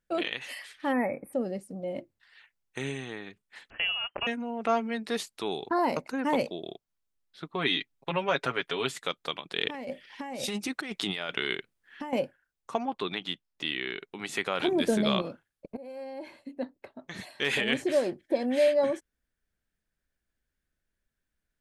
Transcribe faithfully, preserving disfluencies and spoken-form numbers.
えはい、そうですね。ー、えー、家のラーメンですと、はい、例えばはい、こう、すごい、この前食べて美味しかったので、はい、はい、新宿駅にある、はい。鴨とネギっていうお店があるんハムですが、とネギ。えー、なんか、面え白い。店名が面白い。